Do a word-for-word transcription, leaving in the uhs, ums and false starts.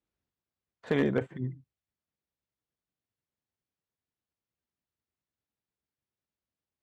Sí, defini-